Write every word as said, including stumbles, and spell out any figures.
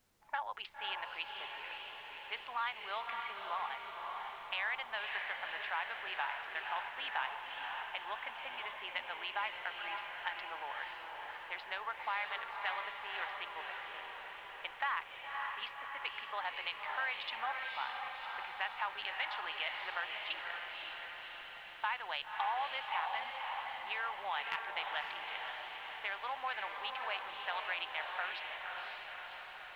That's not what we see in the priesthood here. This line will continue on. Aaron and Moses are from the tribe of Levi, so they're called Levites, and we'll continue to see that the Levites are priests unto the Lord. There's no requirement of celibacy or singleness. In fact, these specific people have been encouraged to multiply, because that's how we eventually get to the birth of Jesus. By the way, all this happens year one after they've left Egypt. They're a little more than a week away from celebrating their first